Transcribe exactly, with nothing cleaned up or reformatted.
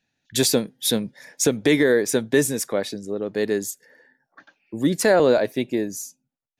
just some some some bigger some business questions a little bit is retail. I think is